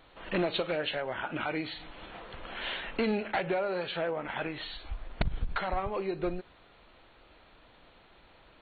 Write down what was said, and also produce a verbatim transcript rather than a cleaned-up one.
إن شقيها شيء ونحريس إن عدالتها شيء ونحريس كرامة يدن